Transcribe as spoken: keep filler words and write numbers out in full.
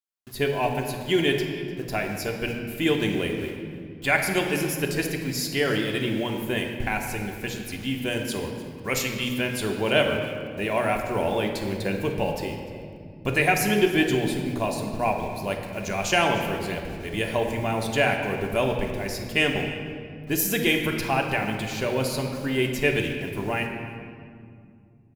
tip offensive unit the Titans have been fielding lately. Jacksonville isn't statistically scary at any one thing, passing efficiency defense or rushing defense or whatever. They are, after all, a two and ten football team. But they have some individuals who can cause some problems, like a Josh Allen, for example, maybe a healthy Myles Jack or a developing Tyson Campbell. This is a game for Todd Downing to show us some creativity and for Ryan